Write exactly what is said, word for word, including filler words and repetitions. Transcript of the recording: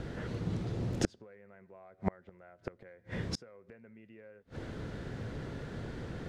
Display inline block, margin left, okay. So then the media